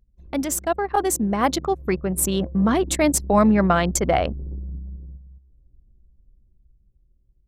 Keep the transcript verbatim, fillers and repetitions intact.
and discover how this magical frequency might transform your mind today.